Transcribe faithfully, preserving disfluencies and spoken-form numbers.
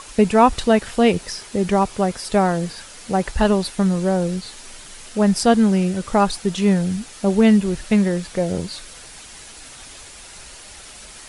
They dropped like flakes, they dropped like stars, like petals from a rose, when suddenly across the June a wind with fingers goes.